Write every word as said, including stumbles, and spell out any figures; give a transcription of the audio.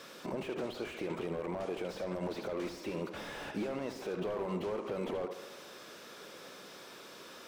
Începem să știm, prin urmare, ce înseamnă muzica lui Sting. Ea nu este doar un dor pentru a